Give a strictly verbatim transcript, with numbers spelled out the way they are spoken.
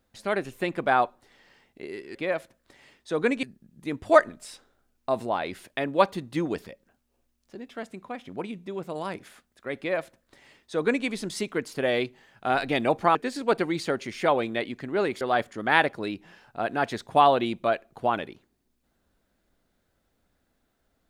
I started to think about a gift. So I'm going to give the importance of life and what to do with it. It's an interesting question. What do you do with a life? It's a great gift. So I'm going to give you some secrets today. Uh, again, no problem. This is what the research is showing, that you can really extend your life dramatically, uh, not just quality, but quantity.